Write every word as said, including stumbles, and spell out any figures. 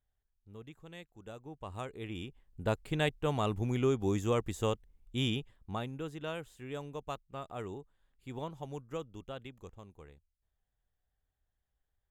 নদীখনে কোডাগু পাহাৰ এৰি দাক্ষিণাত্য মালভূমিলৈ বৈ যোৱাৰ পিছত ই মাণ্ড্য জিলাৰ শ্ৰীৰংগপাটনা আৰু শিৱনসমুদ্ৰত দুটা দ্বীপ গঠন কৰে।